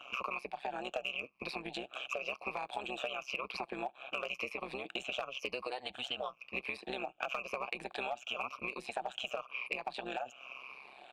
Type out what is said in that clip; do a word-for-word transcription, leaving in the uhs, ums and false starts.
Il faut commencer par faire un état des lieux de son budget. Ça veut dire qu'on va prendre une feuille et un stylo, tout simplement. On va lister ses revenus et ses charges. Ces deux colonnes, les plus, les moins. Les plus, les moins. Afin de savoir exactement ce qui rentre, mais aussi savoir ce qui sort. Et à partir de là...